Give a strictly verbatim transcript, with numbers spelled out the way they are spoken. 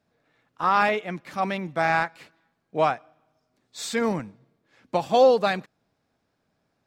I am coming back, what? Soon. Behold, I am